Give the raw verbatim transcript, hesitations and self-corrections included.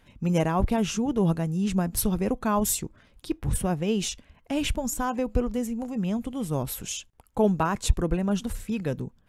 mineral que ajuda o organismo a absorver o cálcio, que, por sua vez, é responsável pelo desenvolvimento dos ossos. Combate problemas do fígado.